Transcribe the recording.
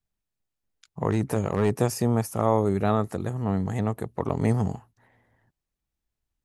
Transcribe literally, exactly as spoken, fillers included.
Ahorita, ahorita sí me estaba vibrando el teléfono, me imagino que por lo mismo.